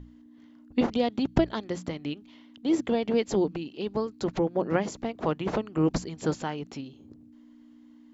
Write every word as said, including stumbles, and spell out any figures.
With their deepened understanding, these graduates would be able to promote respect for different groups in society.